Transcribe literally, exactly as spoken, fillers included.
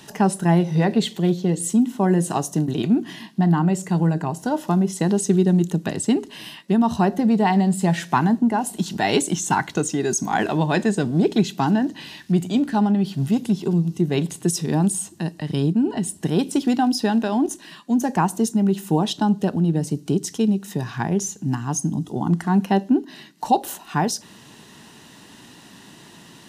Podcast drei Hörgespräche Sinnvolles aus dem Leben. Mein Name ist Carola Gausterer, freue mich sehr, dass Sie wieder mit dabei sind. Wir haben auch heute wieder einen sehr spannenden Gast. Ich weiß, ich sage das jedes Mal, aber heute ist er wirklich spannend. Mit ihm kann man nämlich wirklich um die Welt des Hörens äh, reden. Es dreht sich wieder ums Hören bei uns. Unser Gast ist nämlich Vorstand der Universitätsklinik für Hals-, Nasen- und Ohrenkrankheiten, Kopf-, Hals-